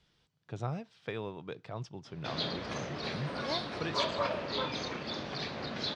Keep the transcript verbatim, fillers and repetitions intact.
Because I feel a little bit accountable to him now that he's not in the team. Yeah. But it's...